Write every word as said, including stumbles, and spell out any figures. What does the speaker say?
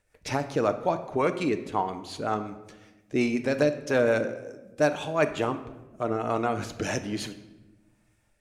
spectacular, quite quirky at times. Um, the that that uh, that high jump, I know, I know it's bad use of